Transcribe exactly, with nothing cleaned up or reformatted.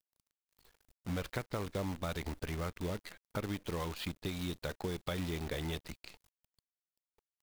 Merkatal ganbaren pribatuak arbitro auzitegietako epaileen gainetik.